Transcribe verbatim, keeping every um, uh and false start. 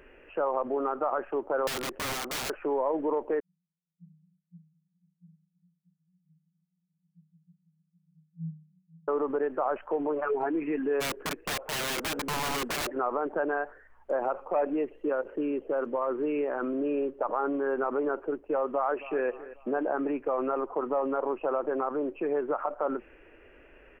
هەبوونا داعش و کەروانەکان داعش و ئەو گرۆپێ دەوروبەرێ داعش کۆمبوونیان هەمیژی لە تورکیا ناوەندتەنە هەفکاریە سیاسی سەربازی ئەمنی تەقان نابینە تورکیا و داعش نەل ئەمریکا و نەل کوردا و نەل ڕۆژهەڵاتێ نابین چه هێزە حتا